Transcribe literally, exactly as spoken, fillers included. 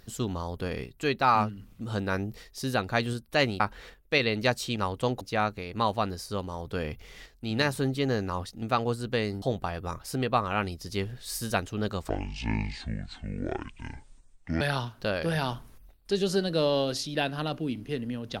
数毛，对，最大很难施展开，就是在你被人家欺脑中家给冒犯的时候毛，对，你那瞬间的脑心房或是被空白吧，是没有办法让你直接施展出那个反射出出来的。对啊，对对啊，这就是那个席兰他那部影片里面有讲